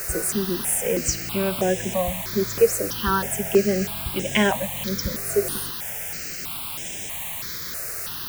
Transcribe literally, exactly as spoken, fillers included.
It's, it's irrevocable. His gifts and talents are given without repentance. It's